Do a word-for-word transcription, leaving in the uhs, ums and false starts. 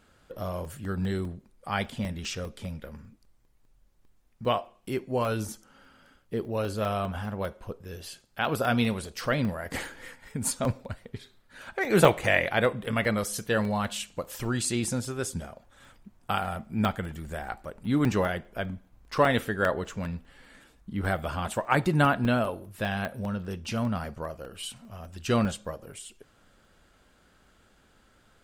of your new eye candy show kingdom. Well, it was, it was, um, how do I put this? That was, I mean, it was a train wreck in some ways. I mean, it was okay. I don't, am I going to sit there and watch, what, three seasons of this? No. Uh, I'm not going to do that, but you enjoy. I, I'm trying to figure out which one you have the hots for. I did not know that one of the Jonai brothers, uh, the Jonas brothers,